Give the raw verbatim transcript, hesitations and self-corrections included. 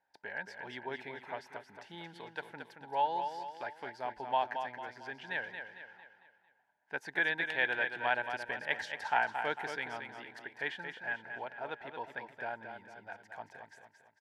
experience, or you're working across different teams or different roles, like for example marketing versus engineering. That's a good indicator that you might have to spend extra time focusing on the expectations and what other people think done means in that context.